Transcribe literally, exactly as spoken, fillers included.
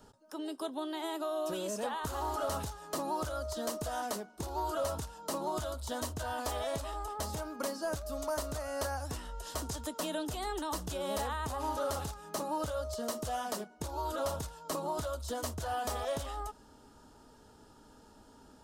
con mi cuerpo un egoísta. Puro, puro chantaje, puro, puro chantaje. Siempre es a tu manera. Yo te quiero aunque no quieras. Puro, puro chantaje, puro, puro chantaje.